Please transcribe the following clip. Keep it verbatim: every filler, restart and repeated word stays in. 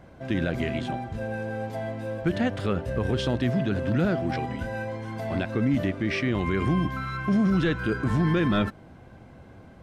et la guérison. Peut-être ressentez-vous de la douleur aujourd'hui. On a commis des péchés envers vous, ou vous vous êtes vous-même